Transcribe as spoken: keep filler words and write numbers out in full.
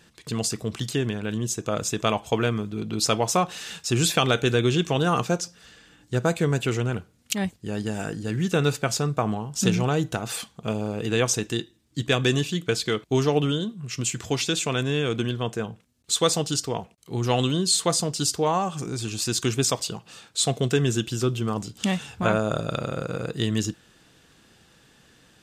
effectivement c'est compliqué, mais à la limite c'est pas c'est pas leur problème de, de savoir ça. C'est juste faire de la pédagogie pour dire en fait, il y a pas que Mathieu Jonel. Il ouais. y a il y a il y a huit à neuf personnes par mois. Ces mmh. gens-là ils taffent. Euh, et d'ailleurs ça a été hyper bénéfique parce que aujourd'hui, je me suis projeté sur l'année deux mille vingt et un. soixante histoires. Aujourd'hui, soixante histoires, c'est ce que je vais sortir, sans compter mes épisodes du mardi. Ouais, wow. euh, et mes épisodes